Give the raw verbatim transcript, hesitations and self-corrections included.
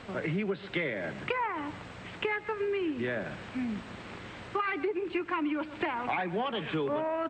Uh, he was scared. Scared? Scared of me? Yeah. Hmm. Why didn't you come yourself? I wanted to, but... Oh,